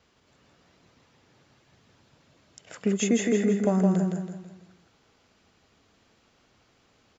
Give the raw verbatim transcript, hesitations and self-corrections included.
включи фильм панда